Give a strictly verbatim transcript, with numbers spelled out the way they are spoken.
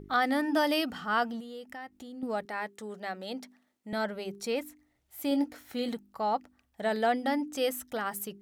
आनन्दले भाग लिएका तिनवटा tournament Norway chess, Sinquefield cup र लन्डन चेस क्लासिक